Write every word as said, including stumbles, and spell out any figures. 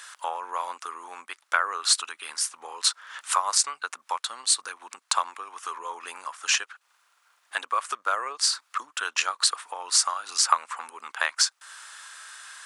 All round the room big barrels stood against the walls, fastened at the bottom so they wouldn't tumble with the rolling of the ship. And above the barrels, pewter jugs of all sizes hung from wooden pegs.